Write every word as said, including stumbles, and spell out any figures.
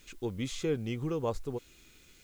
ও বিশ্বের নিগূঢ় বাস্তবতা